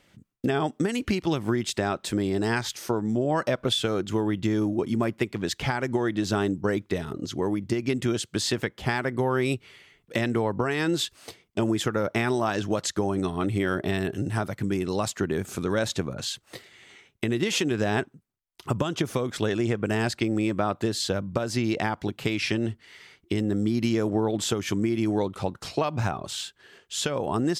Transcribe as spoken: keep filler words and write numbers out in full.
Now, many people have reached out to me and asked for more episodes where we do what you might think of as category design breakdowns, where we dig into a specific category and or brands, and we sort of analyze what's going on here and how that can be illustrative for the rest of us. In addition to that, a bunch of folks lately have been asking me about this uh, buzzy application in the media world, social media world called Clubhouse. So on this